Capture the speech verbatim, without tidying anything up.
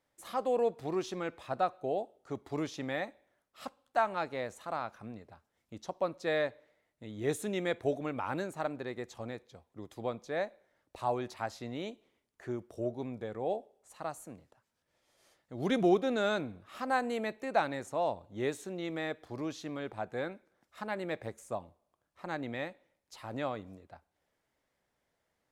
사도로 부르심을 받았고 그 부르심에 합당하게 살아갑니다. 이 첫 번째, 예수님의 복음을 많은 사람들에게 전했죠. 그리고 두 번째, 바울 자신이 그 복음대로 살았습니다. 우리 모두는 하나님의 뜻 안에서 예수님의 부르심을 받은 하나님의 백성, 하나님의 자녀입니다.